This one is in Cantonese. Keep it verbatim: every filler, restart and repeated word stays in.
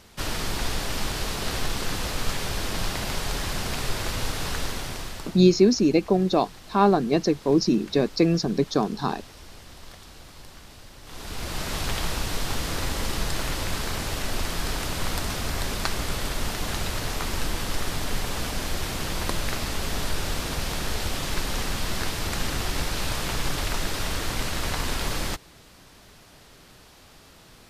二小時的工作，他能一直保持着精神的狀態。